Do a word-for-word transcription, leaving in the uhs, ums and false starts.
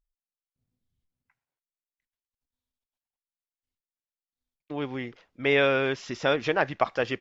Oui, oui. Mais euh, c'est c'est un jeune avis partagé